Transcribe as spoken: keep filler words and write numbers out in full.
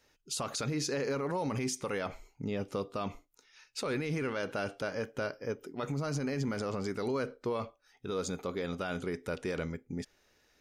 Saksan his- Rooman historia, ja tota, se oli niin hirveetä, että, että, että vaikka mä sain sen ensimmäisen osan siitä luettua, ja totesin, että okei, no tää nyt riittää, tiedä, mistä